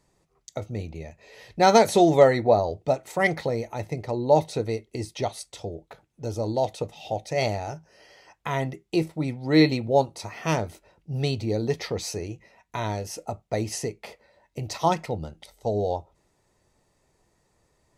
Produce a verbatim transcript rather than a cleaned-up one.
of media. Now, that's all very well, but frankly, I think a lot of it is just talk. There's a lot of hot air, and if we really want to have media literacy as a basic entitlement for